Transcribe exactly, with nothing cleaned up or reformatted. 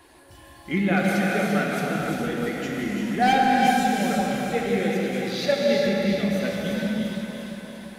Et là, Superman se retrouve à effectuer la mission la plus périlleuse qu'il ait jamais effectuée dans sa vie.